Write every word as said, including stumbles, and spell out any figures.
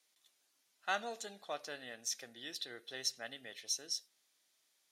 Hamilton quaternions can be used to replace many matrices.